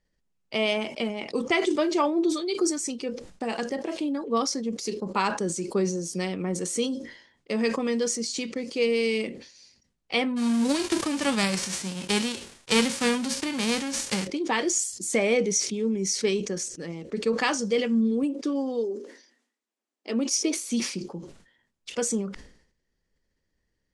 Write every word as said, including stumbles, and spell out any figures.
É, é, o Ted Bundy é um dos únicos, assim, que eu, pra- até pra quem não gosta de psicopatas e coisas, né, mais assim, eu recomendo assistir porque é muito controverso, assim. Ele, ele foi um dos primeiros. É, tem várias séries, filmes feitas, é, porque o caso dele é muito, é muito específico. Tipo assim,